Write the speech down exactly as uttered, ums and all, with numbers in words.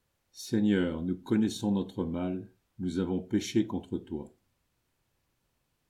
Seigneur, nous connaissons notre mal, nous avons péché contre toi.